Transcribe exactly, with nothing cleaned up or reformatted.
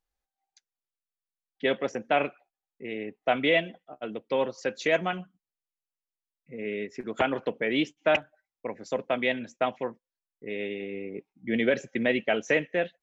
quiero presentar eh, también al doctor Seth Sherman, eh, cirujano ortopedista, profesor también en Stanford eh, University Medical Center